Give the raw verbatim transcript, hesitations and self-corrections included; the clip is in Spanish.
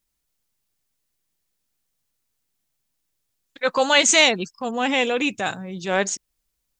Pero ¿cómo es él? ¿Cómo es él ahorita? Y yo a ver si...